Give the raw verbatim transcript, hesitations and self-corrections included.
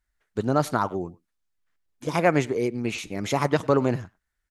بان انا اصنع جون. دي حاجه مش ب... مش يعني مش اي حد ياخد باله منها.